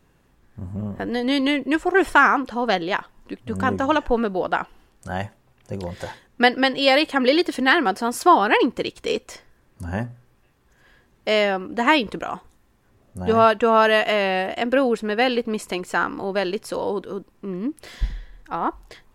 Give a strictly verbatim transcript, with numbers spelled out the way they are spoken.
Mm-hmm. Nu, nu, nu får du fan ta och välja. Du, du kan mm. inte hålla på med båda. Nej, det går inte. Men, men Erik, han blir lite förnärmad så han svarar inte riktigt. Nej. Eh, det här är inte bra. Nej. Du har, du har eh, en bror som är väldigt misstänksam och väldigt så. Och, och, mm. Ja.